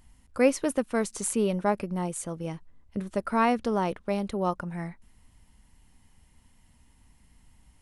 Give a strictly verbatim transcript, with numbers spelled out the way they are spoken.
Grace was the first to see and recognize Sylvia, and with a cry of delight ran to welcome her.